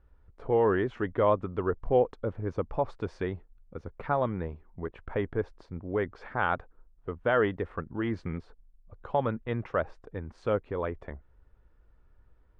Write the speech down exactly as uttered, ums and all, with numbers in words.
Tories regarded the report of his apostasy as a calumny which Papists and Whigs had, for very different reasons, a common interest in circulating.